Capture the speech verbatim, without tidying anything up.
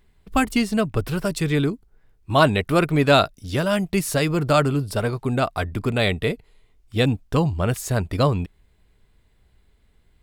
ఏర్పాటు చేసిన భద్రతా చర్యలు మా నెట్వర్క్ మీద ఎలాంటి సైబర్ దాడులు జరగకుండా అడ్డుకున్నాయంటే ఎంతో మనశ్శాంతిగా ఉంది.